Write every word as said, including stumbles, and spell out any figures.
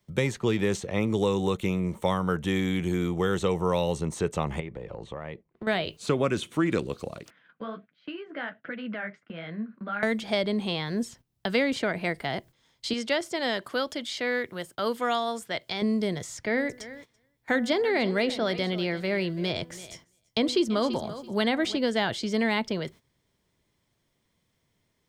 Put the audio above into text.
basically this Anglo-looking farmer dude who wears overalls and sits on hay bales, right? Right. So what does Frida look like? Well, she's got pretty dark skin, large head and hands, a very short haircut. She's dressed in a quilted shirt with overalls that end in a skirt. Her gender and racial identity are very mixed. And she's mobile. Whenever she goes out, she's interacting with